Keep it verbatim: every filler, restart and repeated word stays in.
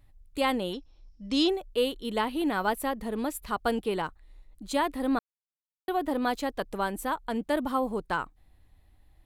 त्याने दीन ए इलाही नावाचा धर्म स्थापन केला, ज्या धर्मात सर्व धर्माच्या तत्त्वांचा अंतर्भाव होता.